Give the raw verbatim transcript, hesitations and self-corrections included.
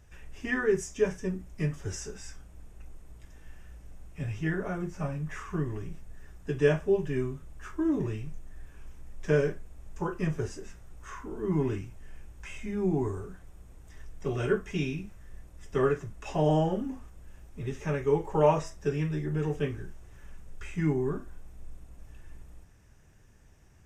Here it's just an emphasis. And here I would sign truly. The deaf will do truly to for emphasis. Truly, pure. The letter P, start at the palm and just kind of go across to the end of your middle finger. Pure.